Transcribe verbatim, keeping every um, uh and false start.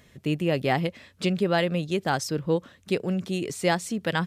दे दिया गया है जिनके बारे में ये तासुर हो कि उनकी सियासी पनाह